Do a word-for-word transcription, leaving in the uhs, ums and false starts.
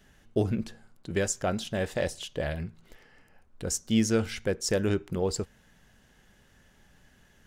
Und du wirst ganz schnell feststellen, dass diese spezielle Hypnose